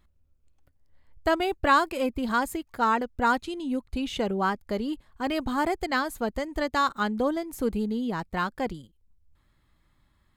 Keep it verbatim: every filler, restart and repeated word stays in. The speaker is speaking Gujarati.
તમે પ્રાગૈતિહાસિક કાળ પ્રાચીન યુગથી શરૂઆત કરી અને ભારતના સ્વતંત્રતા આંદોલન સુધીની યાત્રા કરી.